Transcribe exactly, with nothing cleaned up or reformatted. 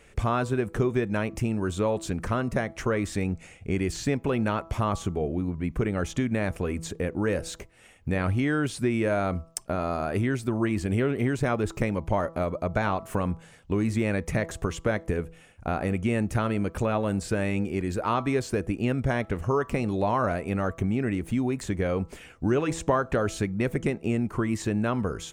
positive COVID nineteen results and contact tracing, it is simply not possible. We would be putting our student athletes at risk. Now, here's the uh, uh, here's the reason. Here, here's how this came apart uh, about from Louisiana Tech's perspective. Uh, and again, Tommy McClellan saying it is obvious that the impact of Hurricane Laura in our community a few weeks ago really sparked our significant increase in numbers.